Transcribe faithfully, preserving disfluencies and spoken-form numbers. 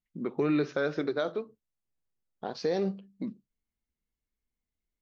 بكل السلاسل بتاعته، عشان